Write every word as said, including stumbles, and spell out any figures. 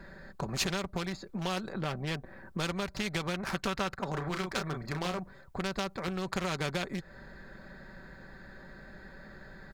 ኮሚሽነር ፖሊስ ማል ላኒየን መርመርቲ ገበን ሕቶታት ከቅርቡሉ ቅድሚ ምጅማሮም ኩነታት ጥዕኖ ክረጋጋ